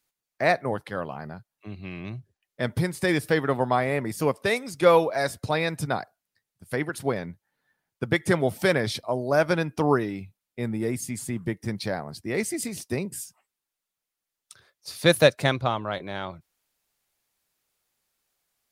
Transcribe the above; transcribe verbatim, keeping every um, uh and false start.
at North Carolina. Mm-hmm. And Penn State is favored over Miami. So if things go as planned tonight, the favorites win, the Big Ten will finish eleven and three in the A C C Big Ten Challenge. The A C C stinks. It's fifth at KenPom right now.